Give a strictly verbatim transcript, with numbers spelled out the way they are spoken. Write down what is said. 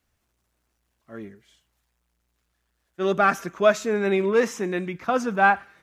Our ears. Philip asked a question and then he listened, and because of that,